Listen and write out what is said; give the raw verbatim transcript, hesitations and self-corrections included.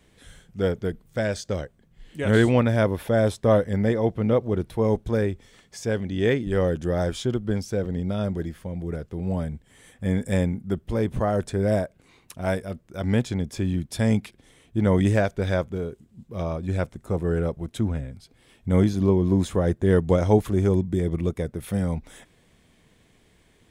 the the fast start. Yes. You know, they want to have a fast start, and they opened up with a twelve play, seventy-eight yard drive. Should have been seventy-nine, but he fumbled at the one. And and the play prior to that, I I, I mentioned it to you, Tank. You know, you have to have the uh, you have to cover it up with two hands. You know, he's a little loose right there, but hopefully he'll be able to look at the film.